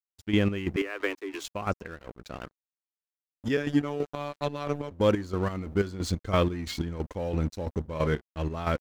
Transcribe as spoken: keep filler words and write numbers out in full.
be in the, the advantageous spot there over time. Yeah, you know, uh, a lot of our buddies around the business and colleagues, you know, call and talk about it a lot.